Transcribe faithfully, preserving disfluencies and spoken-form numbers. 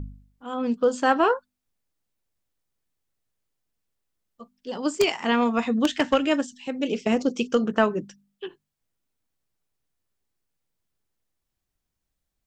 اه، من كل سبعة. لا بصي، انا ما بحبوش كفرجة، بس بحب الافيهات والتيك توك بتاعه جدا.